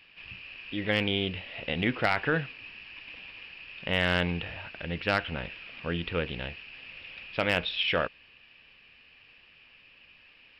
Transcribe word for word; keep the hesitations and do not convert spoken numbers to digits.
you're going to need a new cracker and an X-Acto knife or utility knife, something that's sharp.